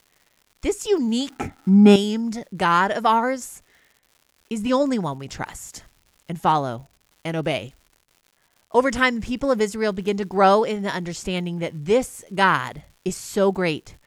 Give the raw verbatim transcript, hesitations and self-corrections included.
This unique named God of ours is the only one we trust and follow and obey. Over time, the people of Israel begin to grow in the understanding that this God is so great